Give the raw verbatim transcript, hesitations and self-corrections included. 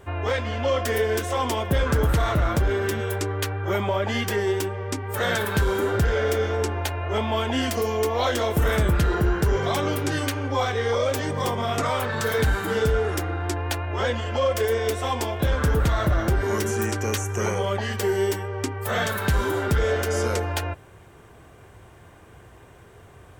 When you know they, some of them go far away. When money dey, friend go dey. When money go, all your friends go go. All of them boy they only come around day. When you know they, some of them go far away. When money dey, friend go dey.